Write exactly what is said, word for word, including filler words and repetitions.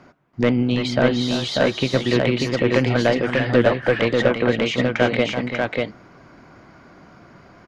When Nisa's psychic abilities threaten her life, the Doctor takes her to a national Traken.